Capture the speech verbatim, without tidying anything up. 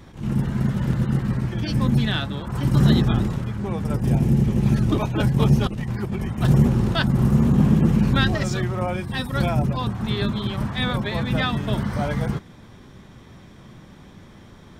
Che hai combinato? Che cosa hai fatto? Piccolo trapianto, una cosa piccolina. Ma adesso devi provare hai provato. Oddio mio, e eh, vabbè, vediamo un po'.